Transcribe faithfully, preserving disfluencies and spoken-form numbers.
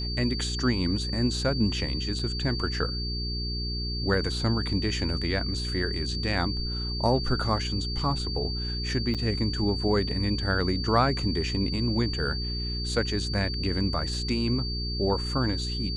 and extremes and sudden changes of temperature. Where the summer condition of the atmosphere is damp, all precautions possible should be taken to avoid an entirely dry condition in winter, such as that given by steam or furnace heat.